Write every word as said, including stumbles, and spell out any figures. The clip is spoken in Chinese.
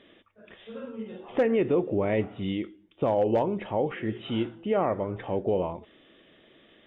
塞涅德古埃及早王朝时期第二王朝国王。